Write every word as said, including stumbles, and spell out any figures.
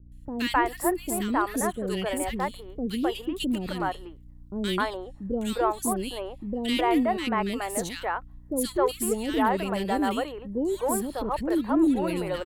पॅन्थर्सने सामना सुरू करण्यासाठी पहिली किक मारली आणि ब्रॉन्कोसने ब्रँडन मॅकमॅनसच्या चौतीस यार्ड मैदानावरील गोलसह प्रथम गोल मिळवला.